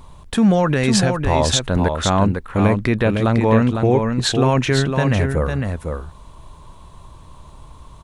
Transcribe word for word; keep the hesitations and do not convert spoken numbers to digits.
Two more days Two more have days passed, have and, passed the and the crowd collected at Llangorren Court is larger than ever. Than ever.